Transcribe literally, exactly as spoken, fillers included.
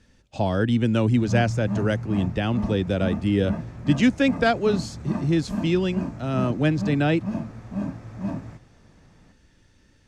hard, even though he was asked that directly and downplayed that idea. Did you think that was his feeling uh, Wednesday night?